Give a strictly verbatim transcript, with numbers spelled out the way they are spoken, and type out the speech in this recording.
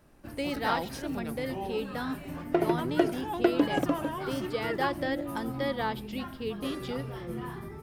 ते राश्ट्रमंडल खेढां रौह्‌ने दी खेढ ऐ ते जैदातर अंतर्राश्ट्री खेढें च